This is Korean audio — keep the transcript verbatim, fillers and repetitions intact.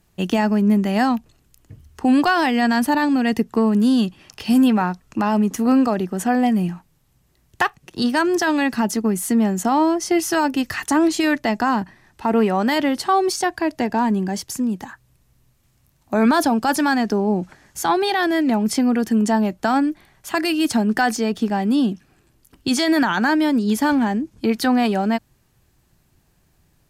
얘기하고 있는데요. 봄과 관련한 사랑 노래 듣고 오니 괜히 막 마음이 두근거리고 설레네요. 딱 이 감정을 가지고 있으면서 실수하기 가장 쉬울 때가 바로 연애를 처음 시작할 때가 아닌가 싶습니다. 얼마 전까지만 해도 썸이라는 명칭으로 등장했던 사귀기 전까지의 기간이 이제는 안 하면 이상한 일종의 연애